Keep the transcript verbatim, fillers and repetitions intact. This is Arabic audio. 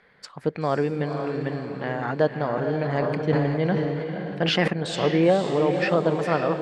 ثقافتنا قريبين من من عاداتنا وقريبين من حاجات كتير مننا. فانا شايف ان السعوديه، ولو مش هقدر مثلا اروح